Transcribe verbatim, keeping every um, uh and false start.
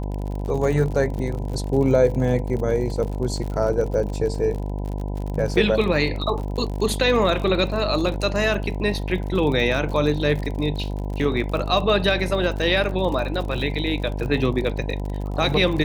तो वही होता है कि स्कूल लाइफ में है कि भाई सब कुछ सिखाया जाता है अच्छे से कैसे बिल्कुल भाई। अब उ- उस टाइम हमारे को लगा था लगता था यार कितने स्ट्रिक्ट लोग हैं यार, कॉलेज लाइफ कितनी अच्छी हो गई, पर अब जाके समझ आता है यार वो हमारे ना भले के लिए ही करते थे जो भी करते थे, ताकि हम